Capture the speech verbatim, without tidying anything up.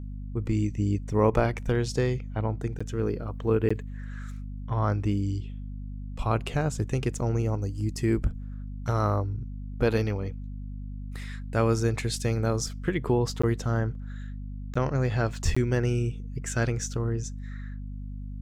would be the Throwback Thursday. I don't think that's really uploaded on the podcast. I think it's only on the YouTube. Um, but anyway, that was interesting. That was pretty cool story time. Don't really have too many exciting stories.